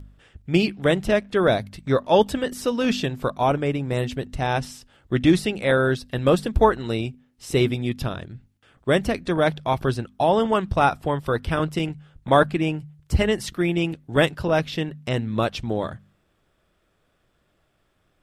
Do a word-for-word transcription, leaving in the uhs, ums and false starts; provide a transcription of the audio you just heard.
Meet Rentec Direct, your ultimate solution for automating management tasks, reducing errors, and most importantly, saving you time. Rentec Direct offers an all-in-one platform for accounting, marketing, tenant screening, rent collection, and much more.